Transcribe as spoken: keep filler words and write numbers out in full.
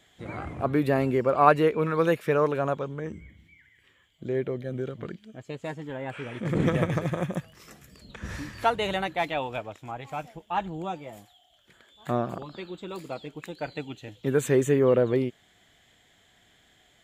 अभी जाएंगे पर आज उन्होंने बोला एक फेरा और लगाना, पर मैं लेट हो गया, अंधेरा पड़ गया। ऐसे ऐसे ऐसे चढ़ाई ऐसी गाड़ी कल देख लेना क्या क्या होगा, बस हमारे साथ आज हुआ क्या है। हाँ बोलते कुछ है लोग, बताते कुछ है, करते कुछ है। ये तो सही सही हो रहा है भाई।